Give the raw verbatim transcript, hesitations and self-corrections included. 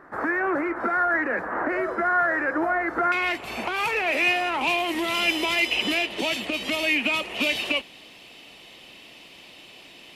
Field, he buried it. He buried it way back. Out of here, home run. Mike Schmidt puts the Phillies up six to